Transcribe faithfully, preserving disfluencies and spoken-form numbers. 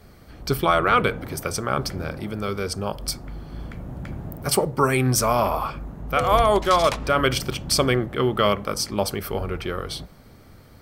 to fly around it, because there's a mountain there, even though there's not. That's what brains are. That, oh god, damaged the, something, oh god, that's lost me four hundred euros.